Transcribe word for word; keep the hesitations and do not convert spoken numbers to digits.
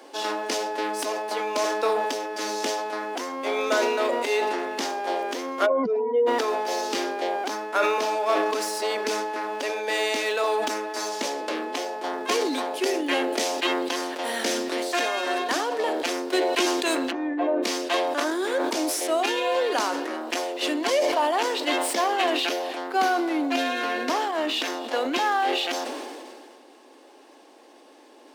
sentimentaux, humanoïdes, incognito, amour impossible et mélo. Pellicule impressionnable, petite bulle inconsolable. Je n'ai pas l'âge d'être sage, comme une image, dommage.